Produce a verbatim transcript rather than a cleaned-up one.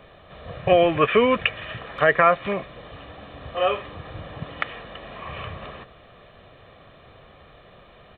All the food. Hi, Carsten. Hello.